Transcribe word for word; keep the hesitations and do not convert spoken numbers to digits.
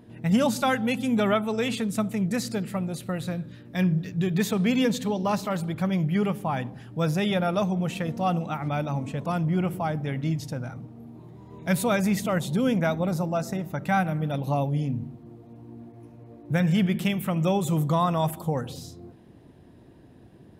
And he'll start making the revelation something distant from this person, and the disobedience to Allah starts becoming beautified. وَزَيَّنَ لَهُمُ الشَّيْطَانُ أَعْمَالَهُم. Shaitan beautified their deeds to them. And so as he starts doing that, what does Allah say? فَكَانَ مِنَ الْغَاوِينَ. Then he became from those who've gone off course.